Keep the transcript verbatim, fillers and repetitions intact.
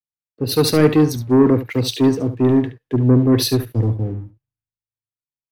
The society's board of trustees appealed to membership for a home.